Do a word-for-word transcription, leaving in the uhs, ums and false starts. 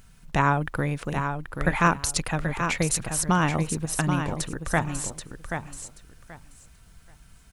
bowed gravely, bowed gravely perhaps bowed, to cover perhaps the trace of a smile he was unable to repress.